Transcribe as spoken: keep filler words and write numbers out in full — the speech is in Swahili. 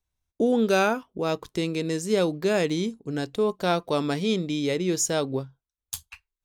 Unga wa kutengenezea ugali unatoka kwa mahindi yaliyosagwa.